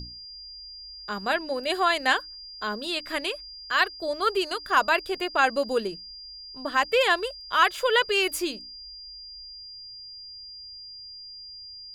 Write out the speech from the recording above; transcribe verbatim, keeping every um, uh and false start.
আমার মনে হয় না আমি এখানে আর কোনোদিনও খাবার খেতে পারব বলে। ভাতে আমি আরশোলা পেয়েছি।